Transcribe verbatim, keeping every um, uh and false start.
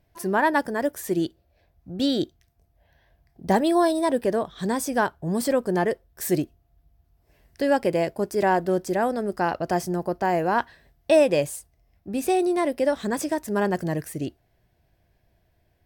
つまらなくなる薬。B、ダミ声になるけど話が面白くなる薬。というわけで、こちらどちらを飲むか、私の答えは A です。美声になるけど話がつまらなくなる薬。